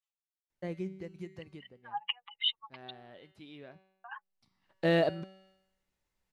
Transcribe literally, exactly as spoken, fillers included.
ده جدا جدا جدا يعني. فانت ايه بقى؟ آه،